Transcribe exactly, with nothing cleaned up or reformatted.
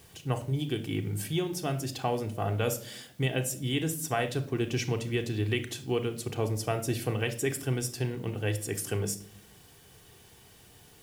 noch nie gegeben. vierundzwanzigtausend waren das. Mehr als jedes zweite politisch motivierte Delikt wurde zwanzig zwanzig von Rechtsextremistinnen und Rechtsextremisten